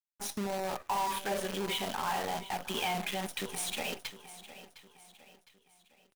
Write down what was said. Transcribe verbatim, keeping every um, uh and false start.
more off Resolution Island at the entrance to the strait.